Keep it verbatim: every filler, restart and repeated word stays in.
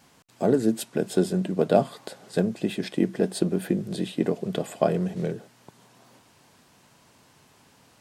Alle Sitzplätze sind überdacht, sämtliche Stehplätze befinden sich jedoch unter freiem Himmel.